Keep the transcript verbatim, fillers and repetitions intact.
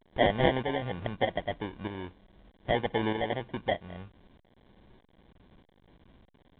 แต่แม่นี่ก็ยังเห็นเป็นปกติดีใครจะไปรู้แล้วก็คิดแบบนั้น